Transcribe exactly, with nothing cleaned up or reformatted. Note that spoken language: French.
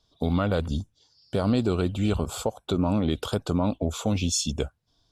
aux maladies permet de réduire fortement les traitements aux fongicides.